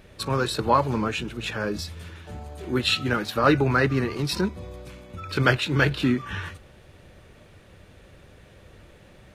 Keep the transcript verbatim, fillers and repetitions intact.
It's one of those survival emotions which has, which, you know, it's valuable maybe in an instant to make, make you